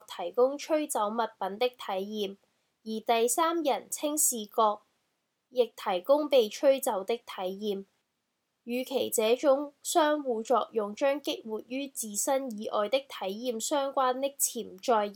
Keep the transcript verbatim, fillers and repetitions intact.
提供吹走物品的體驗，而第三人稱視覺，亦提供被吹走的體驗。與其這種相互作用將激活於自身以外的體驗相關的潛在